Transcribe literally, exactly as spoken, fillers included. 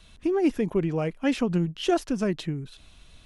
He may think what he like, I shall do just as I choose.